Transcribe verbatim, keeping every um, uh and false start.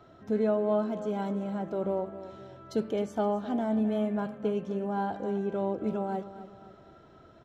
두려워하지 아니하도록 주께서 하나님의 막대기와 의로 위로하시고